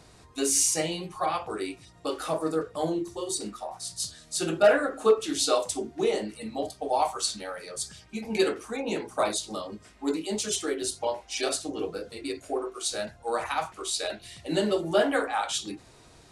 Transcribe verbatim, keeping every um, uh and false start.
the same property but cover their own closing costs. So to better equip yourself to win in multiple offer scenarios, you can get a premium priced loan where the interest rate is bumped just a little bit, maybe a quarter percent or a half percent, and then the lender actually